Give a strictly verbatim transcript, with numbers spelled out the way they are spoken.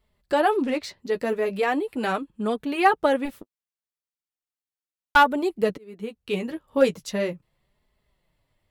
करम वृक्ष, जकर वैज्ञानिक नाम नोक्लिया परवीफोरा अछि, पाबनिक गतिविधिक केन्द्र होइत छै।